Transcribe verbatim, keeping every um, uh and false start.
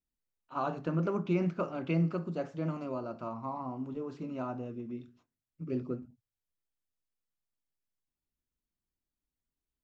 आज थे मतलब वो टेंथ का टेंथ का कुछ एक्सीडेंट होने वाला था। हाँ मुझे वो सीन याद है अभी भी। बिल्कुल।